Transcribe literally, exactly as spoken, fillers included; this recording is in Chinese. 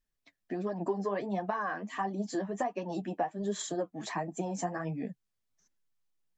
比如说你工作了一年半，他离职会再给你一笔百分之十的补偿金，相当于。